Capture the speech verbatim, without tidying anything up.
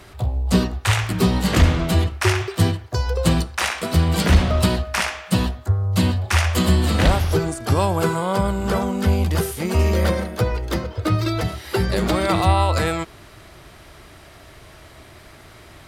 Nothing's going on, no need to fear, and we're all in